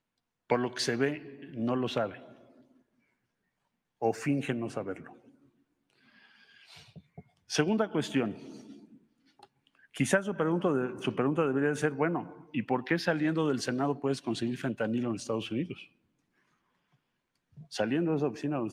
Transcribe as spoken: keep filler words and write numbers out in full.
Por lo que se ve, no lo sabe. O finge no saberlo. Segunda cuestión. Quizás su pregunta, de, su pregunta debería ser, bueno, ¿y por qué saliendo del Senado puedes conseguir fentanilo en Estados Unidos? Saliendo de esa oficina donde